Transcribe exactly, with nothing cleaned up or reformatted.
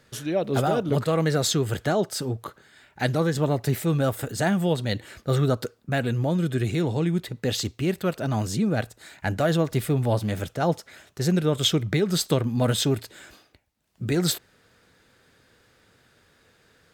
Ja, dat is wel, want daarom is dat zo verteld ook. En dat is wat dat die film wil zeggen, volgens mij. Dat is hoe dat Marilyn Monroe door heel Hollywood gepercipeerd werd en aanzien werd. En dat is wat die film volgens mij vertelt. Het is inderdaad een soort beeldenstorm, maar een soort beeldenstorm